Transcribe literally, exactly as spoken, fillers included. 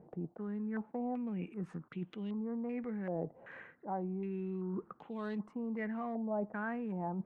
People in your family? Is it people in your neighborhood? Are you quarantined at home like I am?